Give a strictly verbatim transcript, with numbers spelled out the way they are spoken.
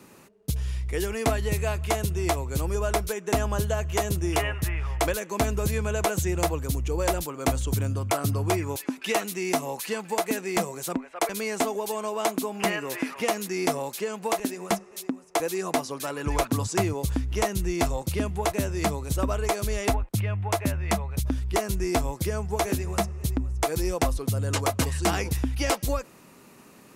Que yo no iba a llegar, ¿quién dijo? Que no me iba a limpiar y tenía maldad, ¿quién dijo? ¿Quién dijo? Me le comiendo a Dios y me le presino, porque muchos velan por verme sufriendo estando vivo. ¿Quién dijo? ¿Quién fue que dijo? Que esa p de mí esos huevos no van conmigo. ¿Quién dijo? ¿Quién fue que dijo? ¿Qué dijo para soltarle el huevo explosivo? ¿Quién dijo? ¿Quién fue que dijo? Que esa barriga es mía y ¿quién fue que dijo? ¿Quién dijo? ¿Quién fue que dijo? ¿Qué dijo para soltarle el huevo explosivo? Ay, ¿quién fue?